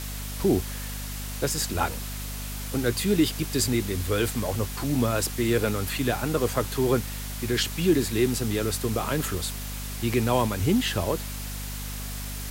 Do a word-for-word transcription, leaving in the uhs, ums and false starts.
Puh, das ist lang. Und natürlich gibt es neben den Wölfen auch noch Pumas, Bären und viele andere Faktoren, die das Spiel des Lebens im Yellowstone beeinflussen. Je genauer man hinschaut,